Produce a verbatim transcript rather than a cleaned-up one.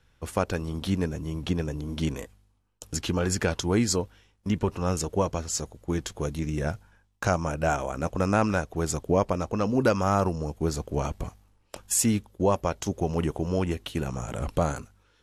kufuata nyingine na nyingine na nyingine. Zikimalizika hatua hizo ndipo tunaanza kuwapa sasa kuku wetu kwa ajili ya kama dawa, na kuna namna ya kuweza kuwapa na kuna muda maalum wa kuweza kuwapa. Si kuwapa tu kwa moja kwa moja kila mara, hapana.